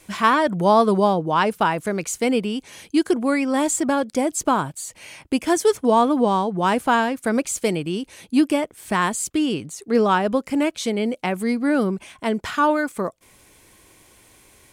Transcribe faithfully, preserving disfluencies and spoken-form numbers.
had wall-to-wall Wi-Fi from Xfinity, you could worry less about dead spots. Because with wall-to-wall Wi-Fi from Xfinity, you get fast speeds, reliable connection in every room, and power for